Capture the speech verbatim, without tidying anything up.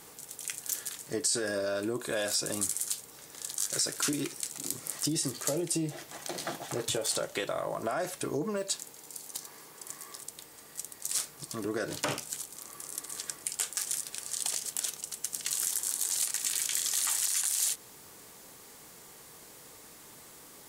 It's uh, look as a as a decent quality. Let's just uh, get our knife to open it. And look at it.